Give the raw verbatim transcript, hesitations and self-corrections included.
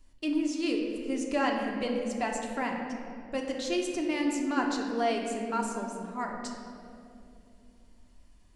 In his youth, his gun had been his best friend, but the chase demands much of legs and muscles and heart.